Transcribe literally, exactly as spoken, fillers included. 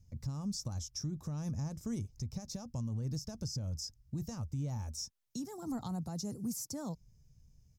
dot com slash true crime ad free to catch up on the latest episodes without the ads. Even when we're on a budget, we still